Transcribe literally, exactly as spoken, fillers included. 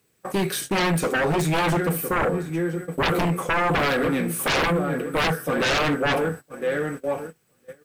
The experience of all his years at the forge, working coal iron in fire and earth and air and water,